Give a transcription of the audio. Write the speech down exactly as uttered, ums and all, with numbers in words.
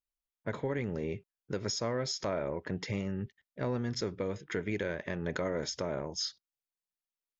Accordingly, the Vesara style contained elements of both Dravida and Nagara styles.